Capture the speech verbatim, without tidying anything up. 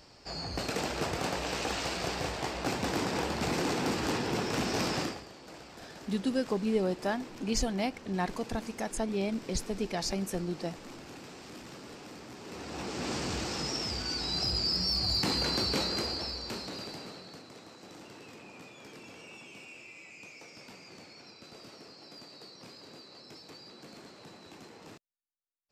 YouTubeko bideoetan, gizonek narkotrafikatzaileen estetika zaintzen dute.